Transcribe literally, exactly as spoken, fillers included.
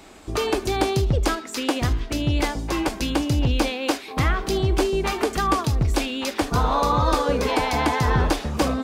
B-Day, he talksy, happy, happy B-Day. Happy B-Day, he talksy, oh yeah.